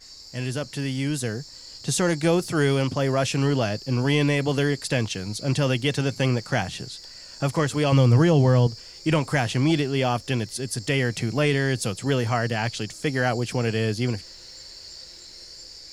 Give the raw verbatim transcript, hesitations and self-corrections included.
and it is up to the user to sort of go through and play Russian roulette and re-enable their extensions until they get to the thing that crashes. Of course, we all know in the real world, you don't crash immediately often. It's it's a day or two later, so it's really hard to actually figure out which one it is, even if